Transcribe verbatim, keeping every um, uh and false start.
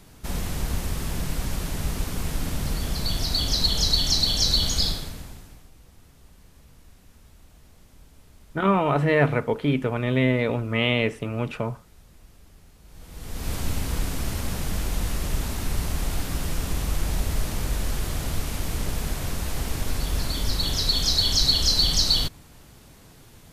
No, hace re poquito, ponele un mes y mucho.